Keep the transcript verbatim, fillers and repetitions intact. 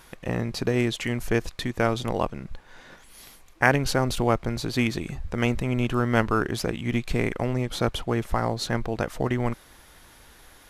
and today is June fifth, two thousand eleven. Adding sounds to weapons is easy. The main thing you need to remember is that U D K only accepts WAV files sampled at forty-one